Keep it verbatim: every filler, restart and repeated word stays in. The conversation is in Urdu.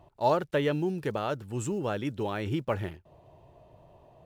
اور تیمم کے بعد وضوء والی دعائیں ہی پڑھیں۔